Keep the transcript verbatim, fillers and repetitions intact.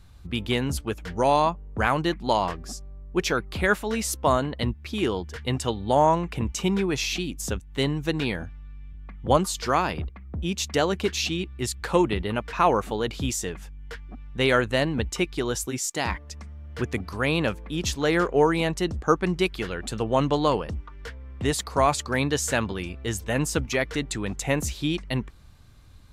begins with raw, rounded logs, which are carefully spun and peeled into long, continuous sheets of thin veneer. Once dried, each delicate sheet is coated in a powerful adhesive. They are then meticulously stacked, with the grain of each layer oriented perpendicular to the one below it. This cross-grained assembly is then subjected to intense heat and